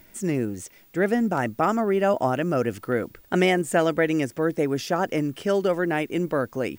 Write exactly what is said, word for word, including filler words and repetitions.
News, driven by Bomarito Automotive Group. A man celebrating his birthday was shot and killed overnight in Berkeley.